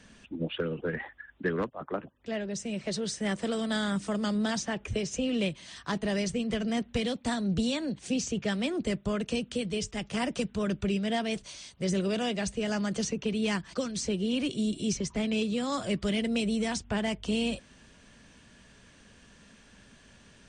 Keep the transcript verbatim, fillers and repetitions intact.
museos de, de Europa, claro. Claro que sí, Jesús, hacerlo de una forma más accesible a través de Internet, pero también físicamente, porque hay que destacar que por primera vez desde el Gobierno de Castilla-La Mancha se quería conseguir y, y se está en ello, eh, poner medidas para que